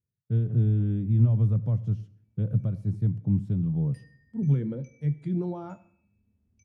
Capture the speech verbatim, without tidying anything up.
uh, uh, e novas apostas uh, aparecem sempre como sendo boas. O problema é que não há